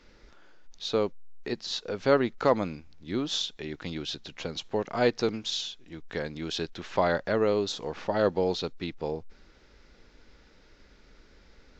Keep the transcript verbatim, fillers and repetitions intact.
So it's a very common use. You can use it to transport items, you can use it to fire arrows or fireballs at people.